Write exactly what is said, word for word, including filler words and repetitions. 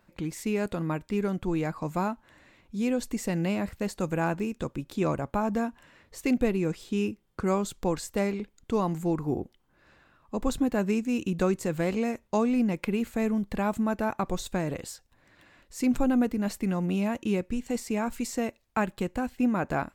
Εκκλησία των Μαρτύρων του Ιαχωβά, γύρω στις εννέα χθες το βράδυ, τοπική ώρα πάντα, στην περιοχή Großborstel του Αμβούργου. Όπως μεταδίδει η Deutsche Welle, όλοι οι νεκροί φέρουν τραύματα από σφαίρες. Σύμφωνα με την αστυνομία, η επίθεση άφησε αρκετά θύματα